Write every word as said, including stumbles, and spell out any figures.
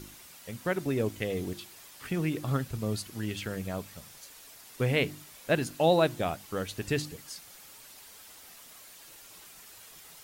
incredibly okay, which really aren't the most reassuring outcomes. But hey, that is all I've got for our statistics.